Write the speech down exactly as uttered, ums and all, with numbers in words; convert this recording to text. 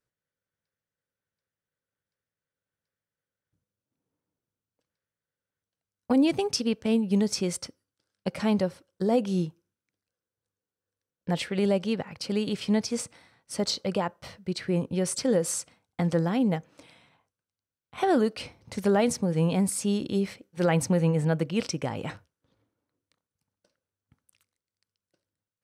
When you think T V pain, you noticed a kind of leggy, not really leggy, but actually if you notice such a gap between your stylus and the line, have a look to the line smoothing and see if the line smoothing is not the guilty guy.